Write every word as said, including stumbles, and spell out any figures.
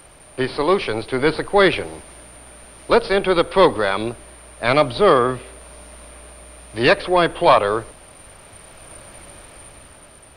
the solutions to this equation. Let's enter the program and observe the X Y plotter